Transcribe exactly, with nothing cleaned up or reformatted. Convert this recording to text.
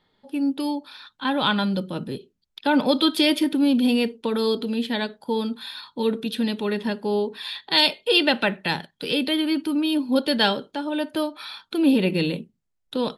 কিন্তু আরো আনন্দ পাবে। কারণ ও তো চেয়েছে তুমি ভেঙে পড়ো, তুমি সারাক্ষণ ওর পিছনে পড়ে থাকো। আহ, এই ব্যাপারটা তো, এইটা যদি তুমি হতে দাও তাহলে তো তুমি হেরে গেলে। তো